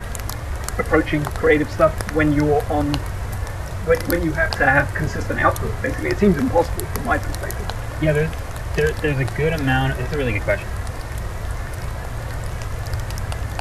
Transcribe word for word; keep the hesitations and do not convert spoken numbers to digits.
approaching creative stuff when you're on, when, when you have to have consistent output, basically. It seems impossible from my perspective. Yeah, there's, there, there's a good amount, it's a really good question.